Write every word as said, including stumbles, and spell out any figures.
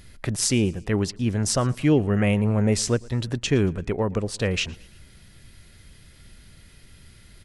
could see that there was even some fuel remaining when they slipped into the tube at the orbital station.